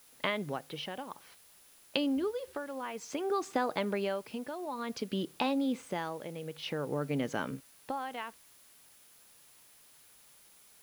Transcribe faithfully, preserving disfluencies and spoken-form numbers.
and what to shut off. A newly fertilized single-cell embryo can go on to be any cell in a mature organism, but after